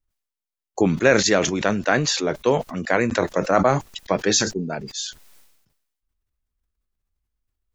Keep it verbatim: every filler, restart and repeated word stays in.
Complerts ja els vuitanta anys, l'actor encara interpretava papers secundaris.